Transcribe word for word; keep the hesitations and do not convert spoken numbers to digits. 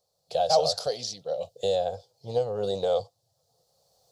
guys That are. was crazy, bro. Yeah, you never really know.